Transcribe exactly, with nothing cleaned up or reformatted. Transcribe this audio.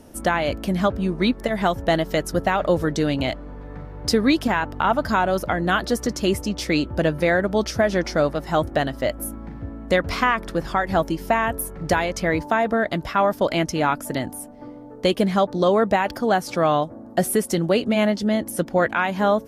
diet can help you reap their health benefits without overdoing it. To recap, avocados are not just a tasty treat, but a veritable treasure trove of health benefits. They're packed with heart-healthy fats, dietary fiber, and powerful antioxidants. They can help lower bad cholesterol, assist in weight management, support eye health,